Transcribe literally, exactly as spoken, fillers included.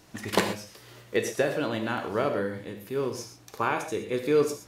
because it's definitely not rubber. It feels plastic. It feels